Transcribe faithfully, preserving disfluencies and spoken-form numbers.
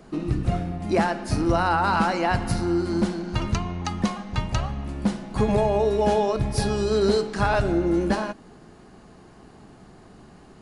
やつはやつ雲をつかんだ